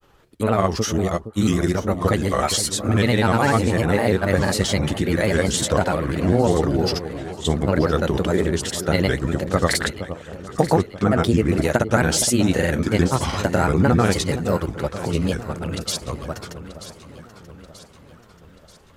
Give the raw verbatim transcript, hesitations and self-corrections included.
Lausui ja irrokka jäs, menenä aiheena elämänsä senkin kirjailensä talvin nuoruus, on vuodelta tuhatyhdeksänsataaneljäkymmentäkaksi. Kokotman kirjat taras siitä, miten ahtaan naiset joutuvat kuin miehet valmistuvat.